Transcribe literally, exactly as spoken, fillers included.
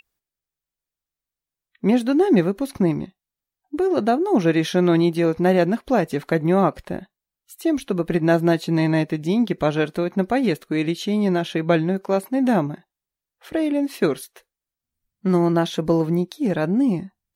Между нами, выпускными, было давно уже решено не делать нарядных платьев ко дню акта, с тем, чтобы предназначенные на это деньги пожертвовать на поездку и лечение нашей больной классной дамы, фрейлин Фёрст. Но наши баловники, родные,